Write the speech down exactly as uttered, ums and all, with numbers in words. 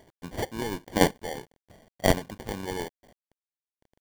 really close, and it became really